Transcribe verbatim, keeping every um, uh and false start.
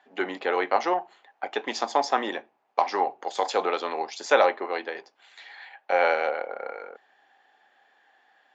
deux mille calories par jour, à quatre mille cinq cents, cinq mille par jour pour sortir de la zone rouge. C'est ça la recovery diet. Euh...